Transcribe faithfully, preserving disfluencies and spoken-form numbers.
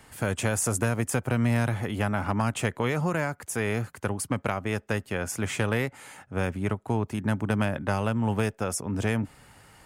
V ČSSD vicepremiér Jan Hamáček. O jeho reakci, kterou jsme právě teď slyšeli, ve výroku týdne budeme dále mluvit s Ondřejem